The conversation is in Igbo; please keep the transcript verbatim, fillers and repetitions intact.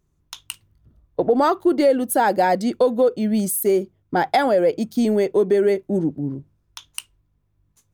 Okpomọkụ dị elu taa ga-adị ogo iri ise ma enwere ike inwe obere urukpuru.